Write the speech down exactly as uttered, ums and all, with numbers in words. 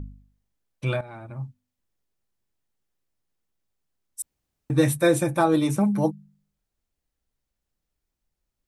Claro. Des- se estabiliza un poco.